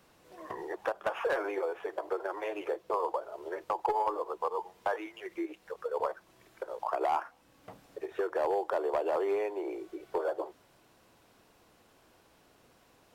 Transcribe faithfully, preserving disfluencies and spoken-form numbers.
está placer, digo, de ser campeón de América y todo. Bueno, a mí me tocó, lo recuerdo con cariño y listo, pero bueno, pero ojalá, deseo que a Boca le vaya bien y, y pueda continuar.